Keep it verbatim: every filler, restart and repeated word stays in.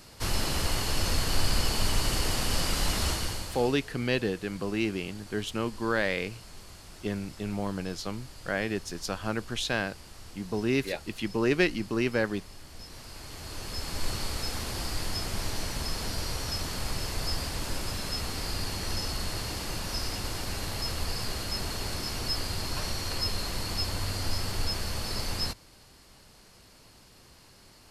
fully committed in believing. There's no gray in in Mormonism, right? It's it's a hundred percent. You believe. Yeah. If you believe it, you believe everything.